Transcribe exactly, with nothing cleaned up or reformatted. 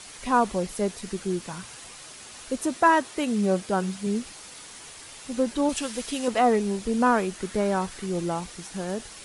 The cowboy said to the Gruagach, "It's a bad thing you have done to me, for the daughter of the King of Erin will be married the day after your laugh is heard."